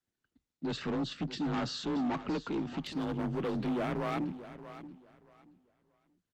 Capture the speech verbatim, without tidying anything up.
Dus voor ons fietsen gaat zo makkelijk. We fietsen al van voordat we drie jaar waren.